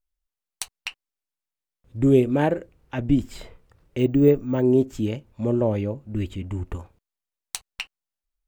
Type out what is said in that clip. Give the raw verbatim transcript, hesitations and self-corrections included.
Dwe mar abich e dwe mang'ichie moloyo dweche duto.